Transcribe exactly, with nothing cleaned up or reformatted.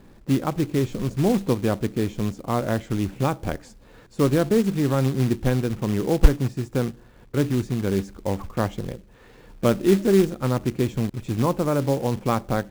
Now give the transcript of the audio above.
the applications, most of the applications are actually Flatpaks. So they are basically running independent from your operating system, reducing the risk of crashing it. But if there is an application which is not available on Flatpak,